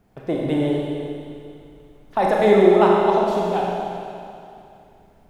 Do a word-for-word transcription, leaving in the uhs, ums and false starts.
สติดีใครจะไปรู้ล่ะว่าเขาคิดแบบ